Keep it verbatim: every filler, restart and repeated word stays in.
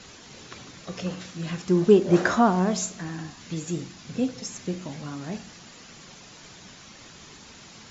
Okay, you have to wait. The cars are busy. Okay, just wait for a while, right?